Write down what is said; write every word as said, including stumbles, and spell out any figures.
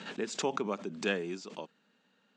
Let's talk about the days of